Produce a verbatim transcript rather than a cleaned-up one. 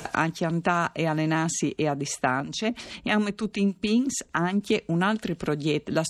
a chiantà e allenarsi e a distanza, e hanno messo in pins anche un altro progetto, la